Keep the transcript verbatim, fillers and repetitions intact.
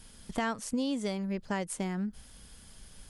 "Without sneezing," replied Sam.